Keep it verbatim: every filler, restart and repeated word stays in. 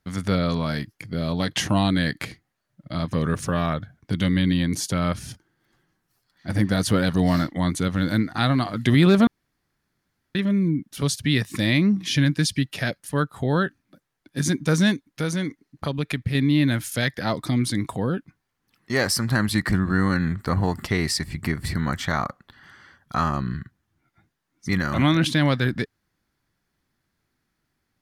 of the like the electronic uh, voter fraud, the Dominion stuff. I think that's what everyone wants evidence. And I don't know, do we live in even supposed to be a thing? Shouldn't this be kept for court? Isn't doesn't doesn't public opinion affect outcomes in court? Yeah, sometimes you could ruin the whole case if you give too much out. Um, you know, I don't understand why they